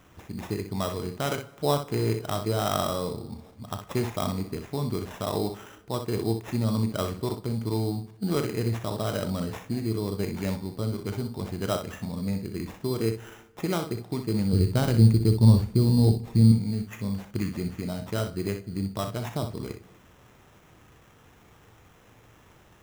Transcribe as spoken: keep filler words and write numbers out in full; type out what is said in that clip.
biserică majoritară poate avea acces la anumite fonduri sau poate obține un anumit ajutor pentru restaurarea mănăstirilor, de exemplu, pentru că sunt considerate și monumente de istorie. Celelalte culte minoritare, din câte cunosc eu, nu obțin niciun sprijin financiar direct din partea statului.